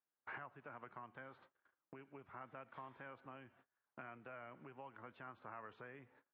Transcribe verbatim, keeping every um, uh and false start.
healthy to have a contest. We, we've had that contest now, and uh, we've all got a chance to have our say.